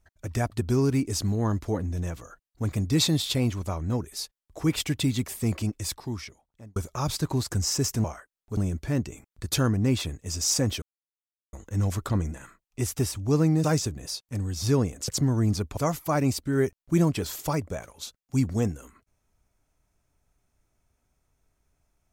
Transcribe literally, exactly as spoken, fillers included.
Adaptability is more important than ever. When conditions change without notice, quick strategic thinking is crucial. And with obstacles consistently impending, determination is essential in overcoming them. It's this willingness, decisiveness, and resilience that's Marines apart. With our fighting spirit, we don't just fight battles, we win them.